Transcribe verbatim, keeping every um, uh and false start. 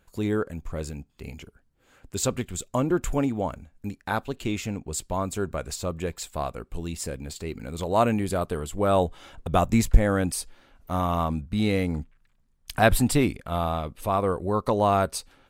clear and present danger. The subject was under twenty-one, and the application was sponsored by the subject's father, police said in a statement. And there's a lot of news out there as well about these parents um, being absentee. Uh, father at work a lot,